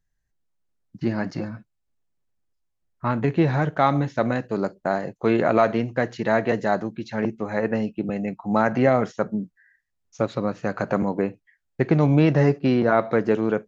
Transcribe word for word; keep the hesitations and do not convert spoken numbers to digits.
जी हाँ, जी हाँ। हाँ देखिए, हर काम में समय तो लगता है। कोई अलादीन का चिराग या जादू की छड़ी तो है नहीं कि मैंने घुमा दिया और सब सब समस्या खत्म हो गई। लेकिन उम्मीद है कि आप जरूर